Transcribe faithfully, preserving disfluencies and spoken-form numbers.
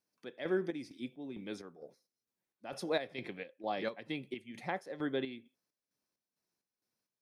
but everybody's equally miserable. That's the way I think of it. Like, yep. I think if you tax everybody